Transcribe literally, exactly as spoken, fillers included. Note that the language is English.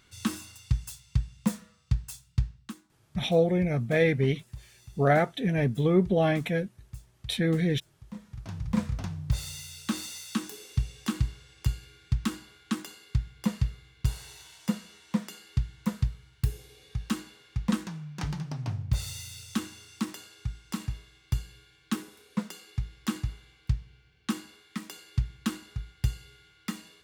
Holding a baby wrapped in a blue blanket to his